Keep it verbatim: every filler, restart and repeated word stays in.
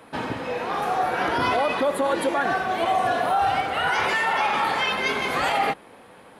Cut on to man.